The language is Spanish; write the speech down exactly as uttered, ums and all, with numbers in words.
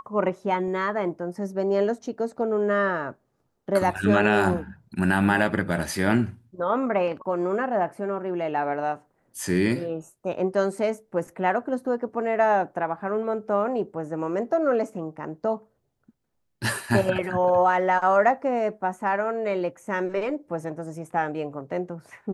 corregía nada, entonces venían los chicos con una Con una redacción, mala, una mala preparación. no hombre, con una redacción horrible, la verdad. Sí. Este, entonces, pues claro que los tuve que poner a trabajar un montón y pues de momento no les encantó. Pero a la hora que pasaron el examen, pues entonces sí estaban bien contentos.